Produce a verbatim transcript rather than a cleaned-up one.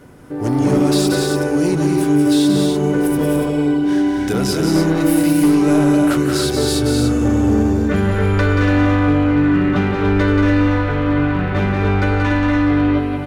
When you're still waiting for the snowfall, doesn't really feel like Christmas now.